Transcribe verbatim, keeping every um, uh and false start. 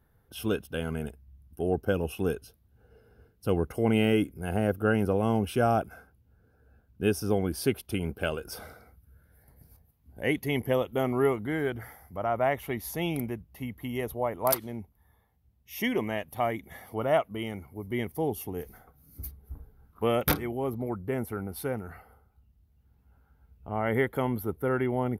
slits down in it, four petal slits. So we're twenty-eight and a half grains a long shot. This is only sixteen pellets. eighteen pellet done real good, but I've actually seen the T P S White Lightning shoot them that tight without being with being full slit, but it was more denser in the center. All right, here comes the thirty-one